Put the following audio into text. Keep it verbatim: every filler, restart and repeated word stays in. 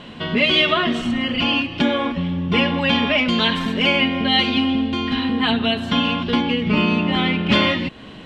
Me lleva al cerrito, devuelve maceta y un calabacito y que diga y que